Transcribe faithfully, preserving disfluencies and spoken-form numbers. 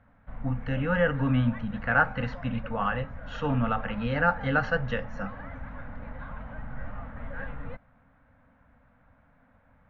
Ulteriori argomenti di carattere spirituale sono la preghiera e la saggezza.